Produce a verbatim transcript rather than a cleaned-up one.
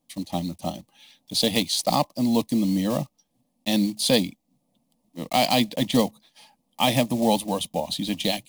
from time to time to say, hey, stop and look in the mirror and say, I, I, I joke, I have the world's worst boss. He's a jack